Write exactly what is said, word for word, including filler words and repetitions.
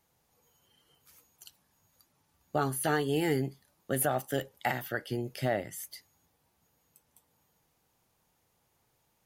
While Sian was off the African coast.